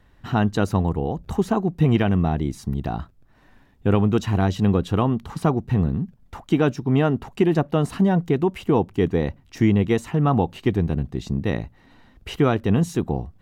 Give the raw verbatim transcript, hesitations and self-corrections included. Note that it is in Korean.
한자성어로 토사구팽이라는 말이 있습니다. 여러분도 잘 아시는 것처럼 토사구팽은 토끼가 죽으면 토끼를 잡던 사냥개도 필요 없게 돼 주인에게 삶아 먹히게 된다는 뜻인데 필요할 때는 쓰고